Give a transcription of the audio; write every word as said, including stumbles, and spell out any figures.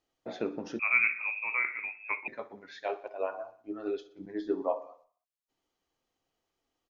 Va ser el considerat la primera comercial catalana i una de les primeres d'Europa.